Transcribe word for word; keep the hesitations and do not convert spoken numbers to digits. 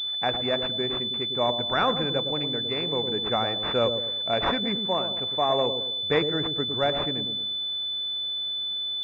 as the exhibition kicked off. The Browns ended up winning their game over the Giants, so uh, should be fun to follow Baker's progression and